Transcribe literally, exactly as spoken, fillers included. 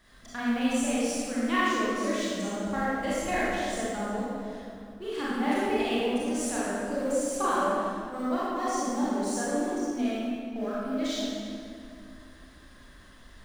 I may say supernatural exertions on the part of this parish, said Bumble. We have never been able to discover who was his father, or what was his mother's settlement, name, or condition.